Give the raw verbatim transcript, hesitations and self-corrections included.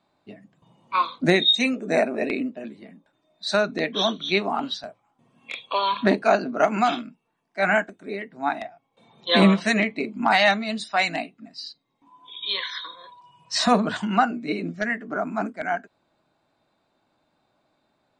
They think they are very intelligent. So they don't give answer. Because Brahman cannot create Maya. Yeah. Infinity. Maya means finiteness. Yes. So Brahman, the infinite Brahman cannot.